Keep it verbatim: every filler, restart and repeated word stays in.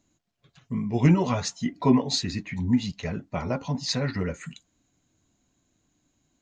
Bruno Rastier commence ses études musicales par l'apprentissage de la flûte.